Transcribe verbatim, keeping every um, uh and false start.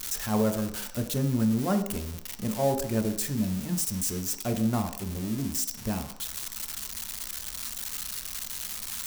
However, a genuine liking in altogether too many instances I do not in the least doubt.